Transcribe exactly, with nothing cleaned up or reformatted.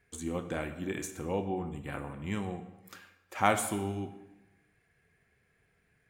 زیاد درگیر اضطراب و نگرانی و ترس و